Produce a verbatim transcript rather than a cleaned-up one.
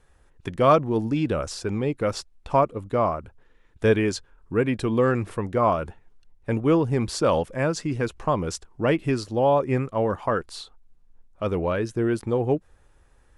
that God will lead us and make us taught of God, that is, ready to learn from God, and will himself, as he has promised, write his law in our hearts. Otherwise there is no hope.